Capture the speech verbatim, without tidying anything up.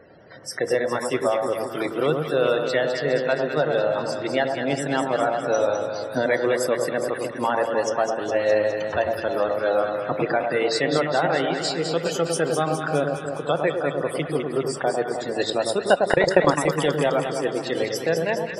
Scădere masivă a produsului brut, ceea ce, într-adevăr, am subliniat că nu este neapărat în regulă să obținem profit mare pe spatele tarifelor aplicate ieșenilor, dar aici totuși observăm că, cu toate că profitul brut scade cu cincizeci la sută, crește masiv cheltuiala cu serviciile externe,